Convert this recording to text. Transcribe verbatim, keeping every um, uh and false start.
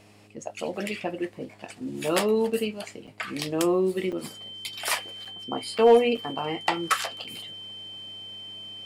because that's all going to be covered with paper and nobody will see it, nobody will notice. That's my story and I am sticking to it.